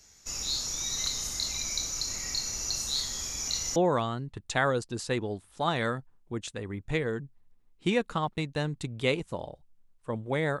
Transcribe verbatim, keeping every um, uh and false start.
On to Tara's disabled flyer, which they repaired, he accompanied them to Gaethal, from where